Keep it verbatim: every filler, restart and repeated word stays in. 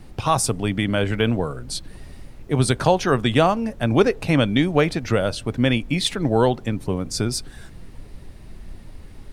possibly be measured in words. It was a culture of the young, and with it came a new way to dress with many Eastern world influences.